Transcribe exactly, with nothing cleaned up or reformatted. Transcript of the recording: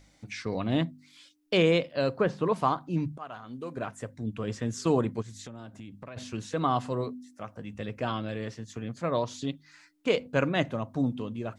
e eh, questo lo fa imparando grazie appunto ai sensori posizionati presso il semaforo. Si tratta di telecamere, sensori infrarossi che permettono appunto di